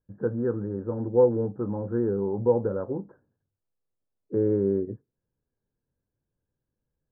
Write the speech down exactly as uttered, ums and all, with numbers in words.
c'est-à-dire les endroits où on peut manger au bord de la route. Et